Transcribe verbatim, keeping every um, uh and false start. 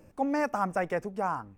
ก็แม่ตามใจแกทุกอย่าง